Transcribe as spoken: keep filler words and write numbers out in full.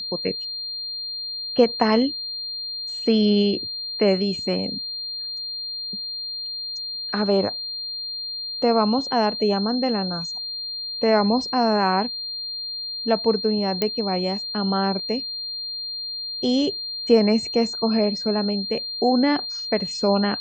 hipotético. ¿Qué tal si te dicen, a ver, te vamos a dar, te llaman de la NASA, te vamos a dar la oportunidad de que vayas a Marte y tienes que escoger solamente una persona